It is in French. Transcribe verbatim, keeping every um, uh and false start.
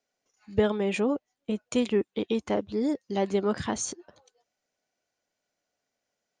Bermejo est élu et établit la démocratie.